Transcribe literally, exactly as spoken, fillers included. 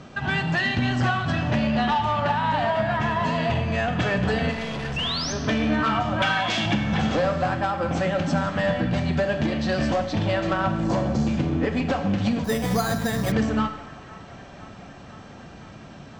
Everything is gonna be alright. Everything is gonna be alright. Well, like I've been saying time and again, you better get just what you can, my friend. If you don't, you think right, then you're missing out.